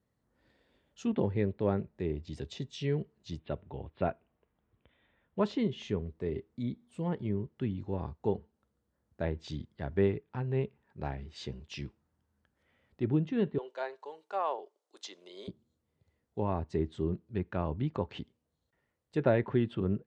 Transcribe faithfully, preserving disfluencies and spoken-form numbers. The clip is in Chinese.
使徒行传第二十七章二十五节，我信上帝伊怎样对我讲，代志也要安尼来成就。伫文章的中间讲到有一年，我坐船要到美国去，这台开船